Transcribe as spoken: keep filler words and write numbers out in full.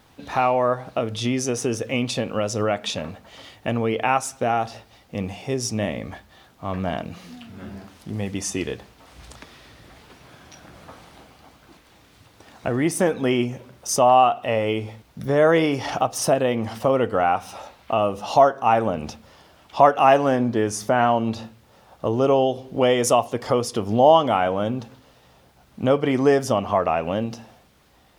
power of Jesus' ancient resurrection. And we ask that in his name. Amen. Amen. You may be seated. I recently saw a very upsetting photograph of Hart Island. Hart Island is found a little ways off the coast of Long Island. Nobody lives on Hart Island.